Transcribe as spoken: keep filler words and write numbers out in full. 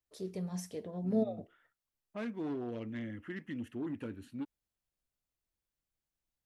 聞いてますけどうん。も、介護はね、フィリピンの人多いみたいですね。